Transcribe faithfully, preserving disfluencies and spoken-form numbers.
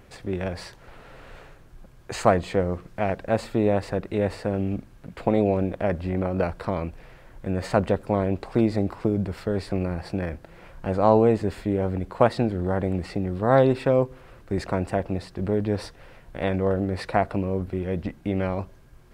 S V S slideshow at s v s at e s m twenty-one at gmail dot com. In the subject line, please include the first and last name. As always, if you have any questions regarding the Senior Variety Show, please contact Mister Burgess and or Miz Kakamo via email